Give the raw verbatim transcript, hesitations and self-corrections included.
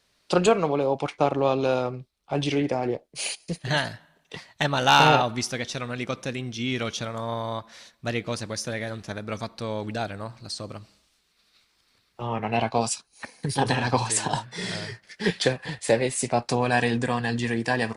L'altro giorno volevo portarlo al, al Giro d'Italia. Eh, eh, ma là ho Eh, visto che c'erano elicotteri in giro, c'erano varie cose, può essere che non ti avrebbero fatto guidare, no? Là sopra. no, non era cosa. Non era Eh, sì, cosa. eh. Cioè, se avessi fatto volare il drone al Giro d'Italia